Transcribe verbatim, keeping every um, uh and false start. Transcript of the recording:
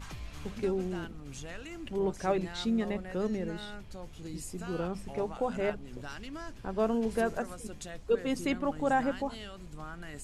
Porque o, o local ele tinha, né, câmeras de segurança, que é o correto. Agora um lugar assim, eu pensei em procurar reportagem.